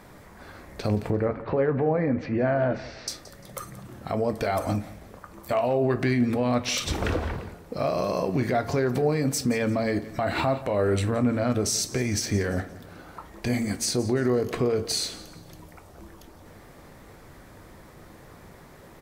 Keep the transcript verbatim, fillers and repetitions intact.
Teleport up. Clairvoyance, yes. I want that one. Oh, we're being watched. Oh, we got clairvoyance. Man, my, my hotbar is running out of space here. Dang it. So where do I put...